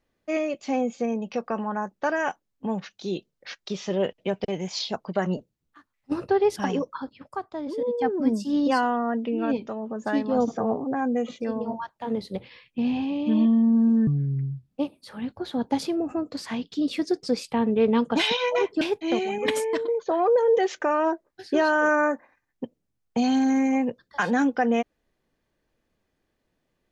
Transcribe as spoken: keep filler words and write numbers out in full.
で、先生に許可もらったら、もう復帰、復帰する予定です、職場に。本当ですか？よ、はい。あ、よかったですね。じゃあ、無うん。い事、やー、ありがね、とうござ治います。そ療もうなんですよ。無事に終わったんですね。うーえー、ん。え、それこそ私も本当最近手術したんで、なんかすごいええー、と思いました。そうなんですか？あ、いそうそう。やー、えー、あ、なんかね、